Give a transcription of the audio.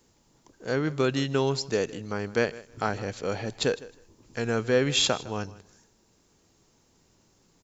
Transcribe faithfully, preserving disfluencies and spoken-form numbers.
Everybody knows that in my bag I have a hatchet, and a very sharp one.